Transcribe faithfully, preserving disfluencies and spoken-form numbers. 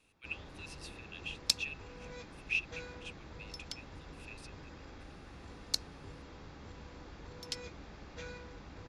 When all this is finished, the general rule for shipyards would be to build them facing the north.